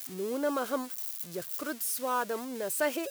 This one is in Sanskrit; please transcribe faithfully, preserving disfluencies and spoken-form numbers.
नूनमहं यकृत्स्वादं न सहे।